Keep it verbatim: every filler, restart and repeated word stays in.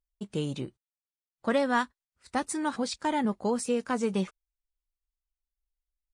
いている。これは、二つの星からの恒星風で